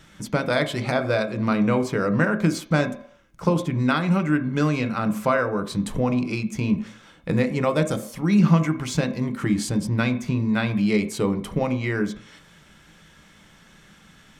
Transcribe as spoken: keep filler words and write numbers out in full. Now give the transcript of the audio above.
spent, I actually have that in my notes here. America's spent close to nine hundred million dollars on fireworks in twenty eighteen. And that, you know, that's a three hundred percent increase since nineteen ninety-eight. So in twenty years,